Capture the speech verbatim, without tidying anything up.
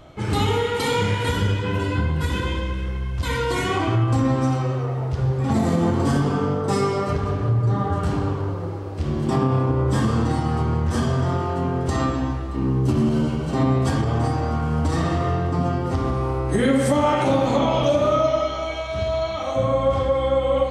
If I